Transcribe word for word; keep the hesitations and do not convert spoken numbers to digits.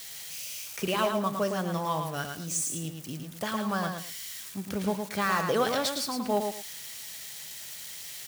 criar alguma coisa nova e, e, e dar uma, uma provocada. Eu, eu acho que eu sou um pouco